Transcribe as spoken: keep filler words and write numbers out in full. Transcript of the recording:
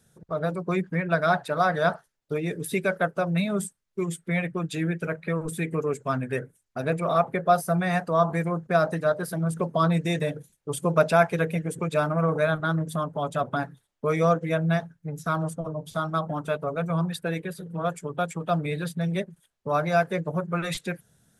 अगर तो कोई पेड़ लगा चला गया तो ये उसी का कर्तव्य नहीं है उस उस पेड़ को जीवित रखे, उसी को रोज पानी दे। अगर जो आपके पास समय है तो आप भी रोड पे आते जाते समय उसको पानी दे दें, उसको बचा के रखें कि उसको जानवर वगैरह ना नुकसान पहुंचा पाए, कोई और भी अन्य इंसान उसको नुकसान ना पहुंचाए। तो अगर जो हम इस तरीके से थोड़ा छोटा छोटा मेजर्स लेंगे तो आगे आके बहुत बड़े स्टेप